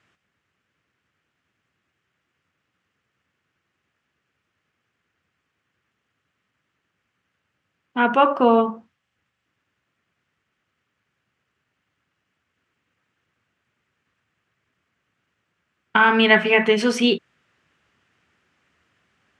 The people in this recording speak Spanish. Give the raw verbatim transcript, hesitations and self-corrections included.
¿A poco? Ah, mira, fíjate, eso sí.